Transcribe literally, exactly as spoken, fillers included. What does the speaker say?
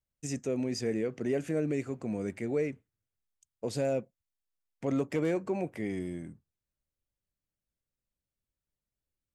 Sí, sí, todo muy serio, pero ya al final me dijo como de que, güey, o sea, por lo que veo como que